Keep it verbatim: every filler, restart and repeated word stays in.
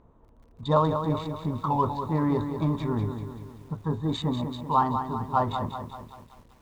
Jellyfish can cause serious injuries, the physician explains to the patient.